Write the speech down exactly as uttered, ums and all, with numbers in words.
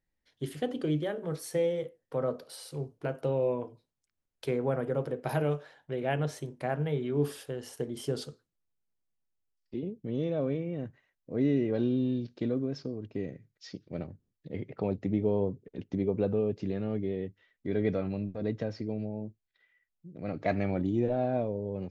Y fíjate que hoy día almorcé porotos, un plato que, bueno, yo lo preparo vegano sin carne y uff, es delicioso. Sí, mira, buena. Oye, igual qué loco eso, porque sí, bueno, es, es como el típico, el típico plato chileno que yo creo que todo el mundo le echa así como, bueno, carne molida o no